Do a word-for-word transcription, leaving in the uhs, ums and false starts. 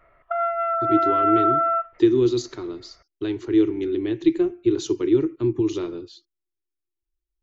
Habitualment, té dues escales, la inferior mil·limètrica i la superior en polzades.